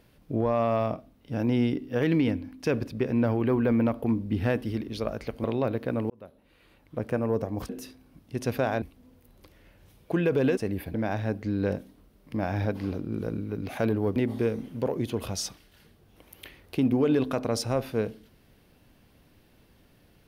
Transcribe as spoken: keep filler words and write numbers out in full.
ويعني علميا ثابت بأنه لو لم نقم بهذه الإجراءات لقدر الله لكان الوضع لكان الوضع مختلف. يتفاعل كل بلد مختلفا مع هذا مع هذا الحالة الوبائية برؤيته الخاصة. كاين دول اللي لقات راسها في